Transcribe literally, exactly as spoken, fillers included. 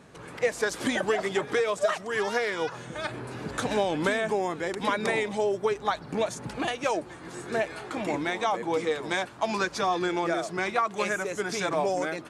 S S P ringing your bells, that's real hell. Come on, man. Keep going, baby. Keep My going. name hold weight like blunts. Man, yo, man, come on, man. Y'all go ahead, man. I'm gonna let y'all in on this, man. Y'all go ahead and finish that off, man.